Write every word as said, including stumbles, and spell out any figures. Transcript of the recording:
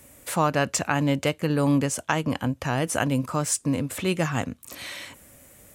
fordert eine Deckelung des Eigenanteils an den Kosten im Pflegeheim.